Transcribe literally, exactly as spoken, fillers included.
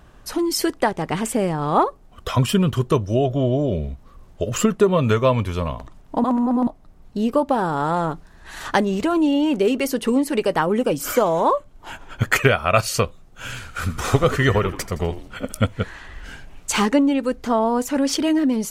손수 따다가 하세요. 당신은 뒀다 뭐하고. 없을 때만 내가 하면 되잖아. 어머머머, 이거 봐. 아니 이러니 내 입에서 좋은 소리가 나올 리가 있어? 그래, 알았어. 뭐가 그게 어렵다고. 작은 일부터 서로 실행하면서